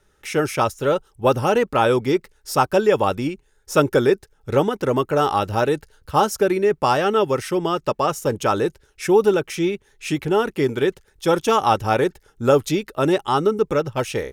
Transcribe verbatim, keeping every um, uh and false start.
શિક્ષણશાસ્ત્ર વધારે પ્રાયોગિક, સાકલ્યવાદી, સંકલિત, રમત રમકડાં આધારિત, ખાસ કરીને પાયાના વર્ષોમાં તપાસ સંચાલિત, શોધલક્ષી, શીખનાર કેન્દ્રિત, ચર્ચા આધારિત, લવચીક અને આનંદપ્રદ હશે.